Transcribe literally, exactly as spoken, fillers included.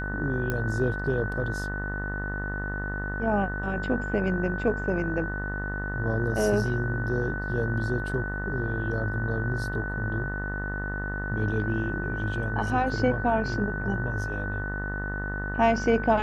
e, yani zevkle yaparız. Ya çok sevindim, çok sevindim. Valla Ee, sizin de yani bize çok e, yardımlarınız dokundu. Böyle bir ricanızı her şey kırmak e, karşılıklı. olmaz yani. Her şey